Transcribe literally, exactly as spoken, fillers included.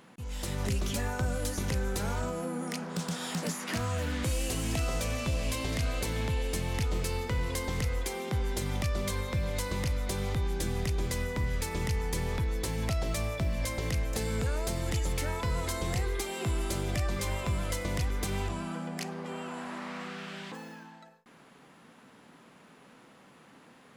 Because the road is calling me.